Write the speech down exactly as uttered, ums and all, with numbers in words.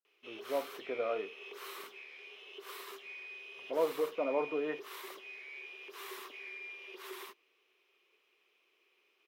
بالظبط كده. ايوه خلاص. بص انا برضو ايه